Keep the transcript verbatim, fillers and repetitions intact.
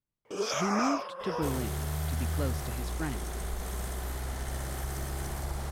He moved to Berlin to be close to his friend.